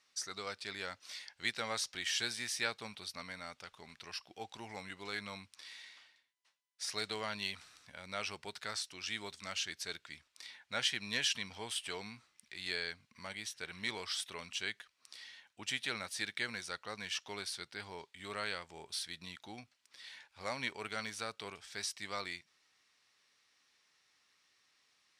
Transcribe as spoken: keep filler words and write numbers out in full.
Sledovatelia, vítam vás pri šesťdesiatom, to znamená takom trošku okrúhlom jubilejnom sledovaní nášho podcastu Život v našej cerkvi. Naším dnešným hosťom je magister Miloš Stronček, učiteľ na cirkevnej základnej škole svätého Juraja vo Svidníku, hlavný organizátor festivaly